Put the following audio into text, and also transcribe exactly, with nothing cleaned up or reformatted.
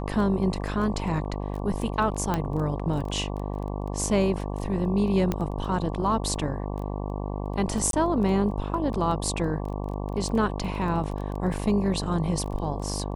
come into contact with the outside world much, save through the medium of potted lobster. And to sell a man potted lobster is not to have our fingers on his pulse.